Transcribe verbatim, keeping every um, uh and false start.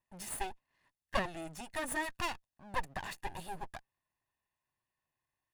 جسے کلیجی کا ذائقہ برداشت نہیں ہوتا۔